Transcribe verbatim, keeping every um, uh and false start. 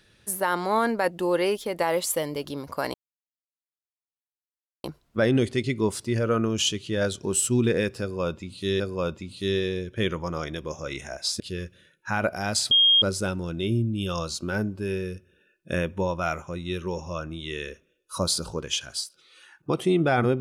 زمان و دوره‌ای که درش زندگی میکنیم. و این نکته که گفتی هرانوش، یکی از اصول اعتقادی که اعتقادی که پیروان آیین بهایی هست که هر عصر و زمانه‌ای نیازمند باورهای روحانی خاص خودش هست. ما توی این برنامه